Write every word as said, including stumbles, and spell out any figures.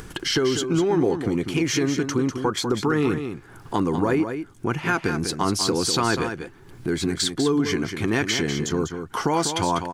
shows normal communication between parts of the brain. On the right, what happens on psilocybin. There's an explosion of connections or crosstalk